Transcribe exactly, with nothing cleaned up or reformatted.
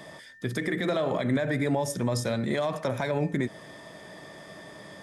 تفتكري كده لو اجنبي جه مصر مثلا، ايه اكتر حاجه ممكن